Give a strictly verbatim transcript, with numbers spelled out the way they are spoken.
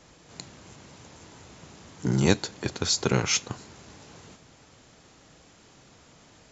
Нет, это страшно.